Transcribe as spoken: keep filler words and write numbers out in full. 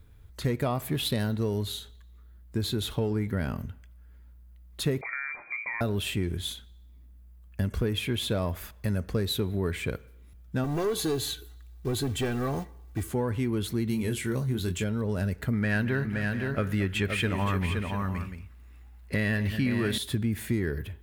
Take off your sandals. This is holy ground. Take saddle shoes and place yourself in a place of worship. Now, Moses was a general. Before he was leading Israel, he was a general and a commander, commander of the Egyptian, of the Egyptian army. army. And he and was to be feared.